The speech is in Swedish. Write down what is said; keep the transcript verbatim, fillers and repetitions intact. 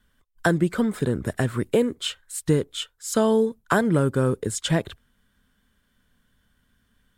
And be confident that every inch, stitch, sole, and logo is checked.